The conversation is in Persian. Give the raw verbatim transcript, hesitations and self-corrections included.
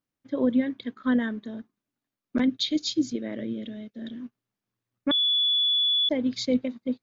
عریان تکانم داد. من چه چیزی برای ارائه دارم؟ من در یک شرکت تکنولوژی